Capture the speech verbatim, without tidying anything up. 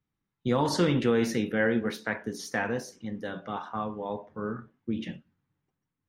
He also enjoys a very respected status in the Bahawalpur region.